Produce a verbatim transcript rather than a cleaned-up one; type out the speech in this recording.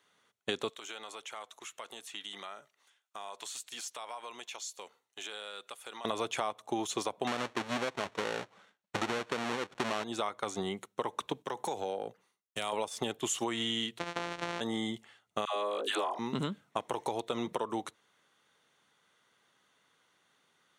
Je to to, že na začátku špatně cílíme a to se stává velmi často, že ta firma na začátku se zapomene podívat na to, kdo je ten můj optimální zákazník, pro, to, pro koho já vlastně tu svoji uh, dělám mm-hmm. a pro koho ten produkt